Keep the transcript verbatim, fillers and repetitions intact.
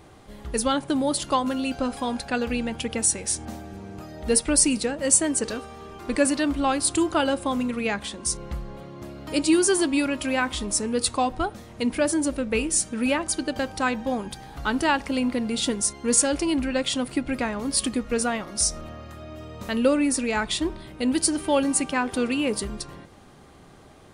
is one of the most commonly performed colorimetric assays. This procedure is sensitive because it employs two color-forming reactions. It uses aburette reactions in which copper, in presence of a base, reacts with the peptide bond under alkaline conditions, resulting in reduction of cupric ions to cuprous ions, and Lowry's reaction, in which the fall in Sicalto reagent